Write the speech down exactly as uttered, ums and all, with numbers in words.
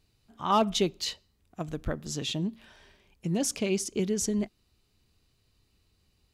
object of the preposition. In this case, it is an